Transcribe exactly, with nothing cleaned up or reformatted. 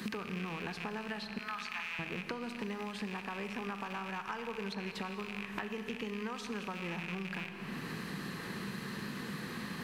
No, las palabras no se las valen. Todos tenemos en la cabeza una palabra, algo que nos ha dicho algo, alguien y que no se nos va a olvidar nunca.